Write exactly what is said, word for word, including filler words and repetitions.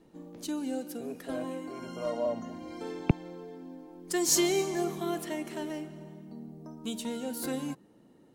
就要走开，真心的花才开，你却要随